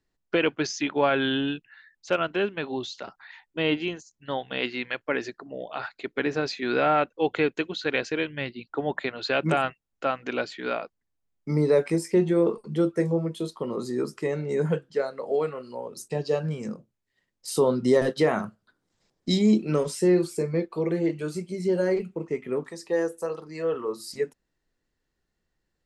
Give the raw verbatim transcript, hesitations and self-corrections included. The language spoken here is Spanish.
pero pues igual San Andrés me gusta. Medellín, no, Medellín me parece como, ah, qué pereza ciudad, o qué te gustaría hacer en Medellín, como que no sea Mi- tan, tan de la ciudad. Mira que es que yo, yo tengo muchos conocidos que han ido allá, no, o bueno, no, es que hayan ido, son de allá. Y no sé, usted me corrige, yo sí quisiera ir porque creo que es que allá está el río de los siete